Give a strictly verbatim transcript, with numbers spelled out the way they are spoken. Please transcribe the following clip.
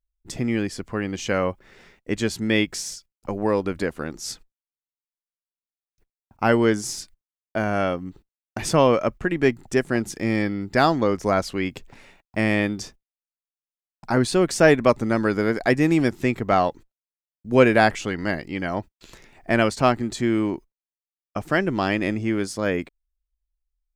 continually supporting the show. It just makes a world of difference. I was, um, I saw a pretty big difference in downloads last week, and I was so excited about the number that I didn't even think about what it actually meant, you know? And I was talking to a friend of mine, and he was like,